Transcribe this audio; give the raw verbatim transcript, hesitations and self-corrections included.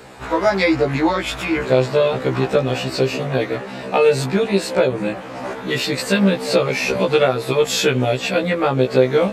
Powołania i do miłości. Każda kobieta nosi coś innego, ale zbiór jest pełny. Jeśli chcemy coś od razu otrzymać, a nie mamy tego,